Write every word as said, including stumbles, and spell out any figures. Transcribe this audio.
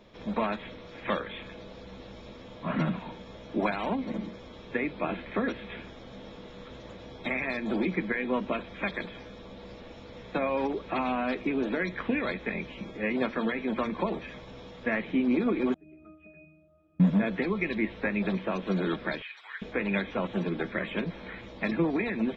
bust first? Well, they bust first. And we could very well bust second. So uh, it was very clear, I think, uh, you know, from Reagan's own quote, that he knew it was that they were going to be spending themselves into depression, spending ourselves into depression, and who wins